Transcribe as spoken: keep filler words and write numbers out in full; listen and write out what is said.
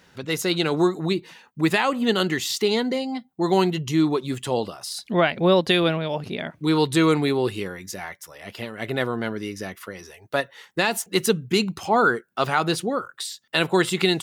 But they say, you know, we're, we, without even understanding, we're going to do what you've told us. Right. We'll do and we will hear. We will do and we will hear. Exactly. I can't, I can never remember the exact phrasing, but that's, it's a big part of how this works. And of course you can